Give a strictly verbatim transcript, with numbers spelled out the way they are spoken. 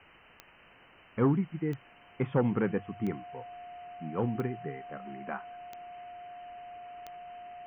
Eurípides es hombre de su tiempo y hombre de eternidad.